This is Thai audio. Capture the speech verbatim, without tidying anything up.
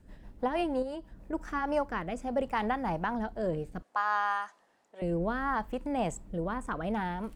แล้วอย่างนี้ลูกค้ามีโอกาสได้ใช้บริการด้านไหนบ้างแล้วเอ่ยสปาหรือว่าฟิตเนสหรือว่าสระว่ายน้